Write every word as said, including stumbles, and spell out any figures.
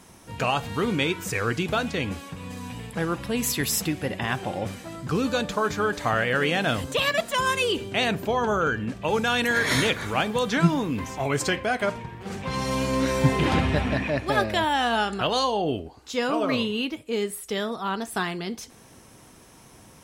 Goth roommate Sarah D. Bunting. I replaced your stupid apple. Glue gun torturer Tara Ariano. Damn it, Donnie! And former oh niner Nick Reinwell-Jones. Always take backup. Welcome. Hello. Joe Hello. Reed is still on assignment.